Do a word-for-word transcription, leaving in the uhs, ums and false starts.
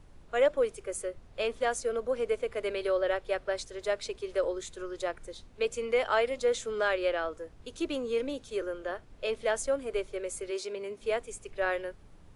Para politikası, enflasyonu bu hedefe kademeli olarak yaklaştıracak şekilde oluşturulacaktır. Metinde ayrıca şunlar yer aldı. iki bin yirmi iki yılında, enflasyon hedeflemesi rejiminin fiyat istikrarını